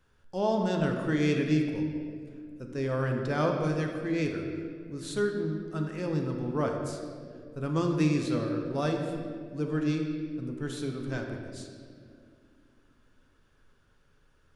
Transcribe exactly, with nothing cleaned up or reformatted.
All men are created equal, that they are endowed by their Creator with certain unalienable rights, that among these are life, liberty, and the pursuit of happiness.